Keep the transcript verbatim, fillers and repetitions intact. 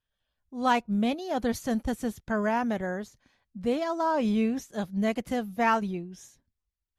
Like many other synthesis parameters, they allow use of negative values.